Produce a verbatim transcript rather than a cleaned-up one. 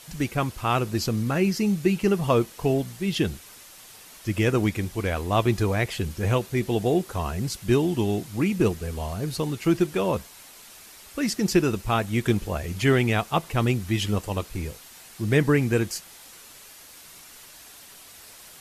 to become part of this amazing beacon of hope called Vision. Together we can put our love into action to help people of all kinds build or rebuild their lives on the truth of God. Please consider the part you can play during our upcoming Vision-a-thon appeal, remembering that it's